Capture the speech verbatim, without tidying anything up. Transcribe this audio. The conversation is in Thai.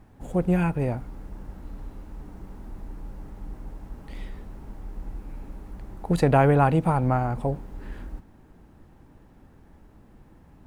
โคตรยากเลยอะกูเสียดายเวลาที่ผ่านมาเขา